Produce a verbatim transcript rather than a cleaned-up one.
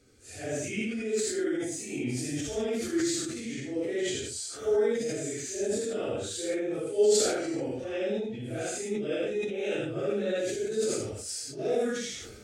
has deeply experienced teams in twenty-three strategic locations. Corey has extensive knowledge spanning the full spectrum of planning, investing, lending, and money management disciplines. Leverage